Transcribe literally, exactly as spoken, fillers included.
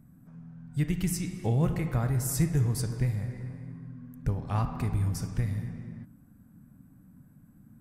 यदि किसी और के कार्य सिद्ध हो सकते हैं तो आपके भी हो सकते हैं।